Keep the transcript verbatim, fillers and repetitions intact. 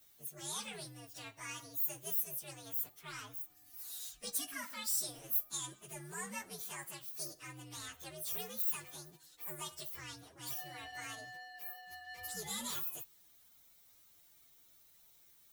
My editor removed our bodies, so this was really a surprise. We took off our shoes, and the moment we felt our feet on the mat, there was really something electrifying that went through our body. He then asked us